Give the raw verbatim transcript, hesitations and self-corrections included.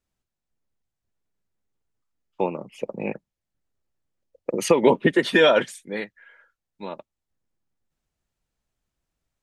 そうなんですよね。そう、合理的ではあるですね。まあ、